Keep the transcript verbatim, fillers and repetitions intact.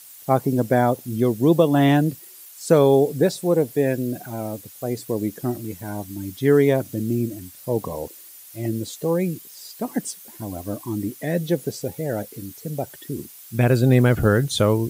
talking about Yoruba land. So this would have been uh, the place where we currently have Nigeria, Benin, and Togo. And the story starts, however, on the edge of the Sahara in Timbuktu. That is a name I've heard, so